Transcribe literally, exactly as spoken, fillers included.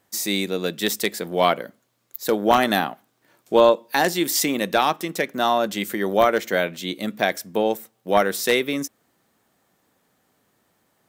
see the logistics of water. So why now? Well, as you've seen, adopting technology for your water strategy impacts both water savings